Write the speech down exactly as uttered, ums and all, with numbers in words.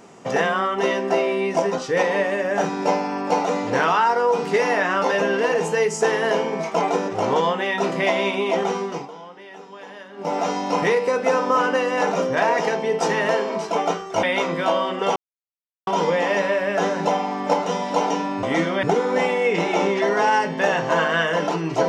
down in the easy chair. Now I don't care how many letters they send. The morning came, the morning went. Pick up your money, pack up your tent. Ain't going nowhere. You and me right behind.